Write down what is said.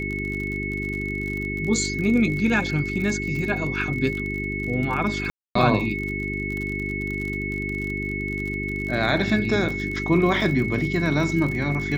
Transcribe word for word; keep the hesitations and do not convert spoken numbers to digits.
بُص، نجم الجيل عشان في ناس كتيرة أوي حبِّته، وما أعرفش حبِّته على اه إيه. آه، عارف انت يعني في في كل واحد بيبقى ليه كده لازمة بيعرف